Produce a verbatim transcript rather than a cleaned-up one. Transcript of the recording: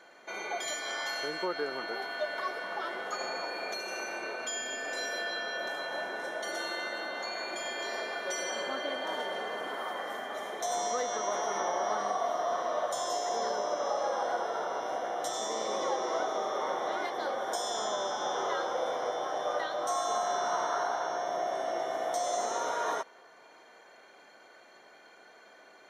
ఇంకోటి ఏమంటే